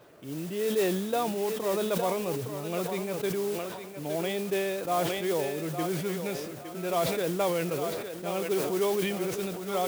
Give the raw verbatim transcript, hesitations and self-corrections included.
ഇന്ത്യയിലെ എല്ലാ മോട്ടറും അതല്ല പറയുന്നത്. ഞങ്ങൾക്ക് ഇങ്ങനത്തെ ഒരു നോണയിൻ്റെ രാഷ്ട്രീയമോ ഒരു ഡിവിഷൻസിൻ്റെ രാഷ്ട്രീയം അല്ല വേണ്ടത്. ഞങ്ങൾക്കൊരു പുരോഗതിയും വികസനത്തിനും